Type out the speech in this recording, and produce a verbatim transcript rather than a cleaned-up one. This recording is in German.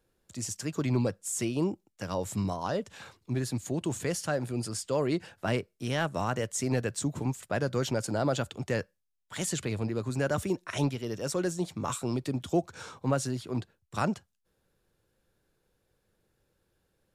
dieses Trikot die Nummer zehn drauf malt und wir das im Foto festhalten für unsere Story, weil er war der Zehner der Zukunft bei der deutschen Nationalmannschaft und der Pressesprecher von Leverkusen, der hat auf ihn eingeredet. Er soll das nicht machen mit dem Druck und was weiß ich. Und Brandt